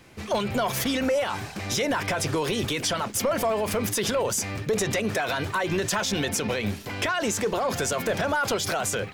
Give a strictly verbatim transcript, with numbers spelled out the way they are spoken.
Und noch viel mehr. Je nach Kategorie geht's schon ab zwölf Euro fünfzig los. Bitte denkt daran, eigene Taschen mitzubringen. Kalis Gebrauchtes auf der Permatostraße.